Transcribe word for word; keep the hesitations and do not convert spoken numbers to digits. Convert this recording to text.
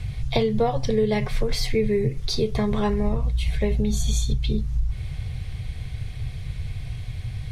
Elle borde le lac False River, qui est un bras mort du fleuve Mississippi.